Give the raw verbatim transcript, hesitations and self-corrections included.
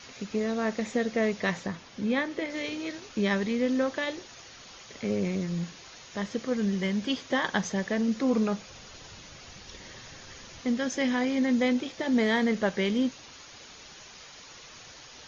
que quedaba acá cerca de casa. Y antes de ir y abrir el local, eh, pasé por el dentista a sacar un turno. Entonces ahí en el dentista me dan el papelito